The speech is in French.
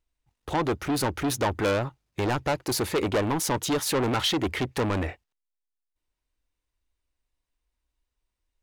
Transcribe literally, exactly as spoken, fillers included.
prend de plus en plus d'ampleur, et l'impact se fait également sentir sur le marché des crypto-monnaies.